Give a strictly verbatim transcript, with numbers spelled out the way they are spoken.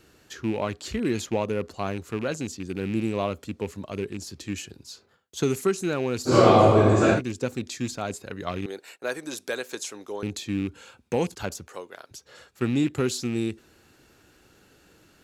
who are curious while they're applying for residencies, and they're meeting a lot of people from other institutions. So the first thing that I want to say is I think there's definitely two sides to every argument, and I think there's benefits from going to both types of programs. For me personally,